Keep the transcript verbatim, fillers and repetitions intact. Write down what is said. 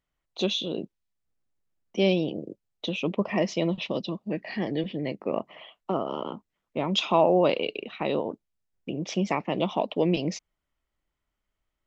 就是电影就是不开心的时候就会看，就是那个呃梁朝伟还有林青霞，反正好多明星。